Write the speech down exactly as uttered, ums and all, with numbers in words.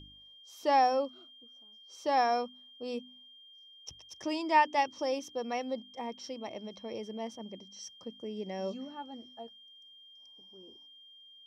So, so we cleaned out that place, but my actually my inventory is a mess. I'm gonna just quickly, you know. You have an. Uh, wait.